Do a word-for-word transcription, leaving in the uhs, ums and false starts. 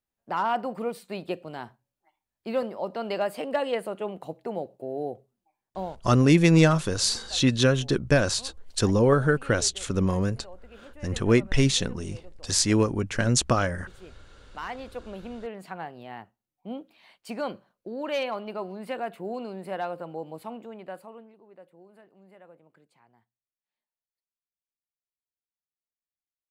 나도 그럴 수도 있겠구나. 이런 어떤 내가 생각에서 좀 겁도 먹고. 어. On leaving the office, she judged it best to lower her crest for the moment and to wait patiently to see what would transpire. 많이 조금 힘든 상황이야. 응? 지금 올해 언니가 운세가 좋은 운세라고 해서 뭐, 뭐 성준이다, 서른일곱이다 좋은 운세라고 하지만 그렇지 않아.